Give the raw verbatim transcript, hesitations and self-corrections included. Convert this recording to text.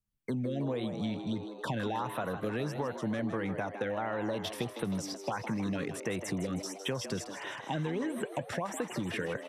in one way, you, you kind of laugh at it, but it is worth remembering that there are alleged victims back in the United States who want justice. And there is a prosecutor